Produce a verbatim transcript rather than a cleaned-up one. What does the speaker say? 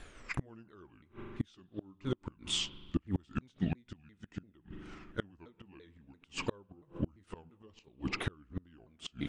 Morning early, he sent word to the prince that he was instantly to leave the kingdom, and without delay he went to Scarborough, where he found a vessel which carried him beyond sea.